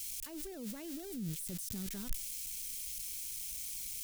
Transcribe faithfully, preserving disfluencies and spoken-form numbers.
I will right willingly, said Snowdrop.